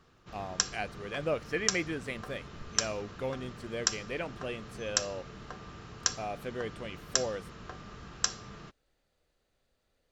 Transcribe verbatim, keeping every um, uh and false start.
um, afterward. And look, City may do the same thing. You know, going into their game, they don't play until uh, February twenty-fourth.